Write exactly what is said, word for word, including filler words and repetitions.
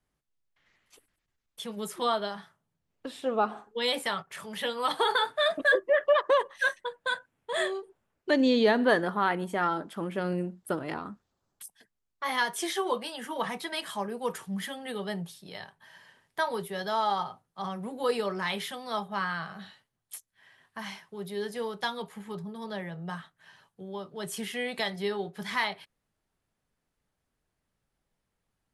挺不错的。是吧？我也想重生了。嗯，那你原本的话，你想重生怎么样？哎呀，其实我跟你说，我还真没考虑过重生这个问题。但我觉得，呃，如果有来生的话，哎，我觉得就当个普普通通的人吧。我我其实感觉我不太